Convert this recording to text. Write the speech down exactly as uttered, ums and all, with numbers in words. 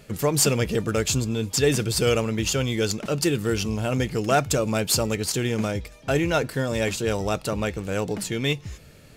From CinemaCam Productions, and in today's episode I'm going to be showing you guys an updated version on how to make your laptop mic sound like a studio mic. I do not currently actually have a laptop mic available to me,